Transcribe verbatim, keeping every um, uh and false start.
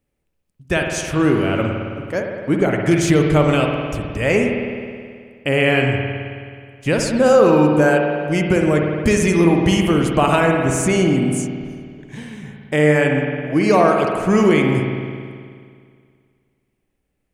That's true, Adam. Okay. We've got a good show coming up today, and just know that we've been like busy little beavers behind the scenes, and we are accruing